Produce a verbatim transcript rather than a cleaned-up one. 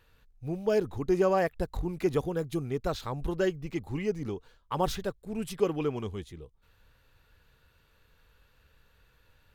মুম্বাইয়ের ঘটে যাওয়া একটা খুনকে যখন একজন নেতা সাম্প্রদায়িক দিকে ঘুরিয়ে দিল, আমার সেটা কুরুচিকর বলে মনে হয়েছিল।